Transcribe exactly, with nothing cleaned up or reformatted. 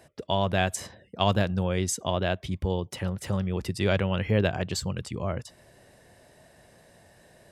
all that all that noise, all that people tell, telling me what to do. I don't want to hear that. I just want to do art.